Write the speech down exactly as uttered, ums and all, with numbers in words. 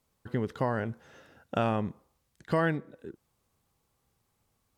working with Karin. Um, Karin,